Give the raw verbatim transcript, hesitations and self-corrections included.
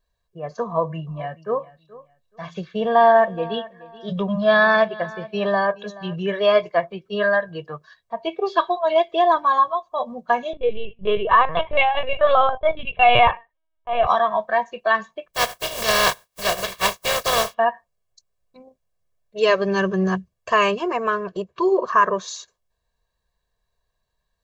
Dia tuh hobinya tuh kasih filler. Jadi hidungnya dikasih filler, terus bibirnya dikasih filler gitu. Tapi terus aku ngeliat dia lama-lama kok mukanya jadi jadi aneh ya gitu loh. Saya jadi kayak kayak orang operasi plastik tapi nggak nggak berhasil tuh loh, Feb. Iya benar-benar. Kayaknya memang itu harus